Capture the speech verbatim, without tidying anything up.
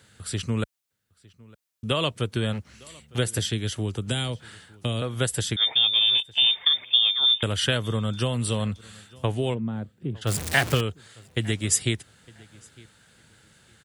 De alapvetően veszteséges volt a Dow, a veszteséges a Chevron, a Johnson, a Walmart és az Apple egy egész hét